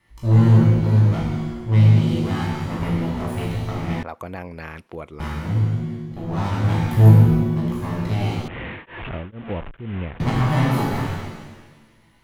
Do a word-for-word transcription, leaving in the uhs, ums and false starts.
เราก็นั่งนานปวดหลังเราเริ่มบวมขึ้นเนี่ย